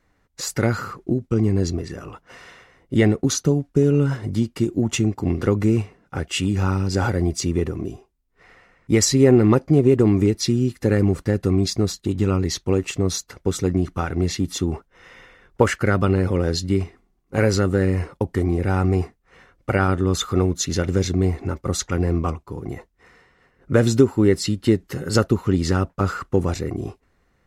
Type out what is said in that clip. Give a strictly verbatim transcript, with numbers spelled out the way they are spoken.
Strach úplně nezmizel. Jen ustoupil díky účinkům drogy a číhá za hranicí vědomí. Je si jen matně vědom věcí, které mu v této místnosti dělali společnost posledních pár měsíců. Poškrábané holé zdi, rezavé okenní rámy, prádlo schnoucí za dveřmi na proskleném balkóně. Ve vzduchu je cítit zatuchlý zápach po vaření.